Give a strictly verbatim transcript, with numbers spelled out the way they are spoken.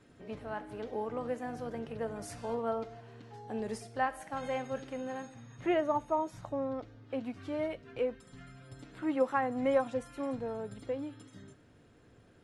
gebieden waar veel oorlog is en zo, denk ik dat een school wel een rustplaats kan zijn voor kinderen. Plus les enfants seront éduqués et plus il y aura une meilleure gestion de, du pays.